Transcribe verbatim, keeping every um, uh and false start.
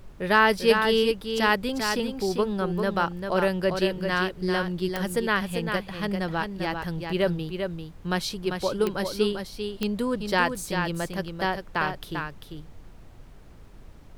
ꯔꯥꯖ꯭ꯌꯒꯤ ꯆꯥꯗꯤꯡꯁꯤꯡ ꯄꯨꯕ ꯉꯝꯅꯕ ꯑꯧꯔꯪꯒꯖꯦꯕꯅ ꯂꯝꯒꯤ ꯈꯖꯅꯥ ꯍꯦꯟꯒꯠꯍꯟꯅꯕ ꯌꯥꯊꯪ ꯄꯤꯔꯝꯃꯤ, ꯃꯁꯤꯒꯤ ꯄꯣꯠꯂꯨꯝ ꯑꯁꯤ ꯍꯤꯟꯗꯨ ꯖꯥꯠꯁꯤꯡꯒꯤ ꯃꯊꯛꯇ ꯇꯥꯈꯤ꯫